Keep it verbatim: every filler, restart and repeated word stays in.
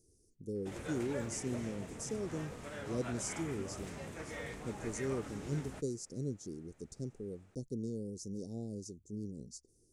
Very few, and seemingly seldom, led mysterious lives, had preserved an undefaced energy with the temper of buccaneers and the eyes of dreamers,